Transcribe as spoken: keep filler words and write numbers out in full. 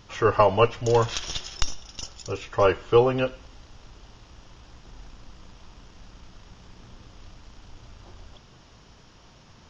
Sure how much more. Let's try filling it.